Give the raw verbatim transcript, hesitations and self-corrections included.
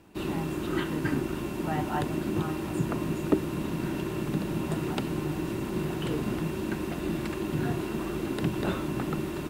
web identified customers.